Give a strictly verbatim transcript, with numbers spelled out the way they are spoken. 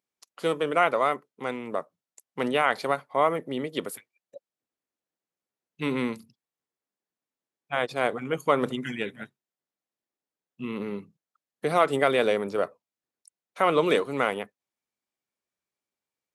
คือมันเป็นไปได้แต่ว่ามันแบบมันยากใช่เปล่าเพราะว่าไม่มีไม่กี่เปอร์เซ็นต์อืมๆใช่ๆมันไม่ควรมาทิ้งการเรียนกันอืมๆคือถ้าเราทิ้งการเรียนเลยมันจะแบบถ้ามันล้มเหลวขึ้นมาอย่างเงี้ย